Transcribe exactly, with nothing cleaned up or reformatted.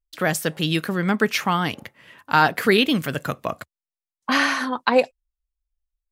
recipe you can remember trying, uh, creating for the cookbook? Uh, I